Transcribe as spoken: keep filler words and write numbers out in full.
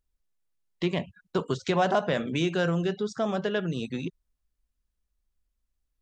ठीक है, तो उसके बाद आप एमबीए करोगे तो उसका मतलब नहीं है, क्योंकि